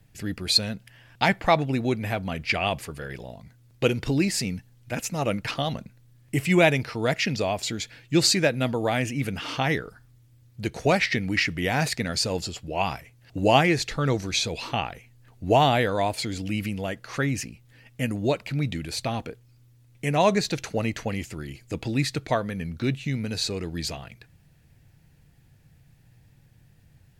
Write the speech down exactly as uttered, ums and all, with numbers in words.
three percent, I probably wouldn't have my job for very long. But in policing, that's not uncommon. If you add in corrections officers, you'll see that number rise even higher. The question we should be asking ourselves is why? Why is turnover so high? Why are officers leaving like crazy? And what can we do to stop it? In August of twenty twenty-three, the police department in Goodhue, Minnesota resigned.